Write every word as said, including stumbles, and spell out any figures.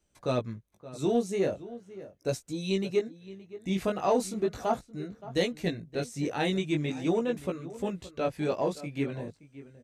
Aufgaben so sehr, dass diejenigen, die von außen betrachten, denken, dass sie einige Millionen von Pfund dafür ausgegeben hätten.